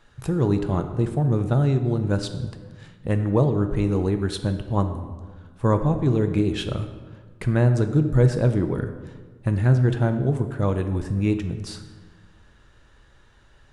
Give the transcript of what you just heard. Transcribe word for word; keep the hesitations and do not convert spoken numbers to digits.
Thoroughly taught, they form a valuable investment, and well repay the labor spent upon them, for a popular geisha commands a good price everywhere, and has her time overcrowded with engagements.